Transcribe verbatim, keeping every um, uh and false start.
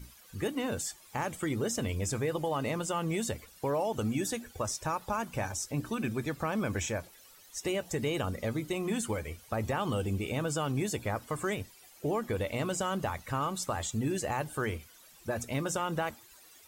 Good news. Ad-free listening is available on Amazon Music for all the music plus top podcasts included with your Prime membership. Stay up to date on everything newsworthy by downloading the Amazon Music app for free or go to amazon.com slash news ad free. That's Amazon.